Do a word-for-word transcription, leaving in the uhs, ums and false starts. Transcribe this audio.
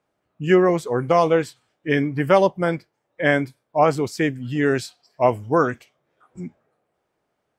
euros or dollars in development and also save years of work.